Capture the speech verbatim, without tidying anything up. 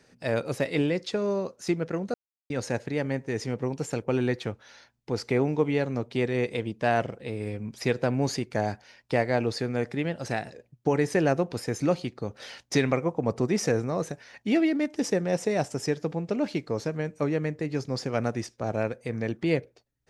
Eh, o sea, el hecho, si me preguntas, sí, o sea, fríamente, si me preguntas tal cual el hecho, pues que un gobierno quiere evitar em, cierta música que haga alusión al crimen, o sea, por ese lado, pues es lógico. Sin embargo, como tú dices, ¿no? O sea, y obviamente se me hace hasta cierto punto lógico, o sea, me- obviamente ellos no se van a disparar en el pie.